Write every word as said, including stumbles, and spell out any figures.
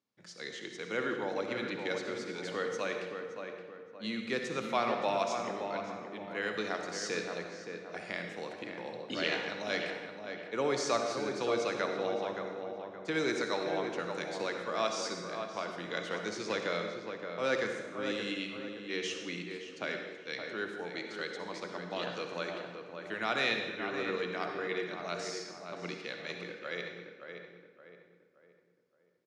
I guess you could say, but every role, like even D P S goes through this, where it's like, you get to the final boss and you invariably have to sit like a handful of people, right? Yeah. And like, it always sucks, and it's always like a long, like a typically it's like a long-term thing. So like for us, and, and probably for you guys, right? This is like a, probably like a three-ish week type thing, three or four weeks, right? It's almost like a month of like, if you're not in, you're literally not raiding unless somebody can't make it, right?